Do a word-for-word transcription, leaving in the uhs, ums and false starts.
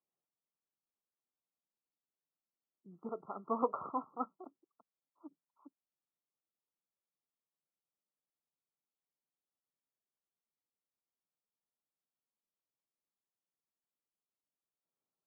Yo tampoco.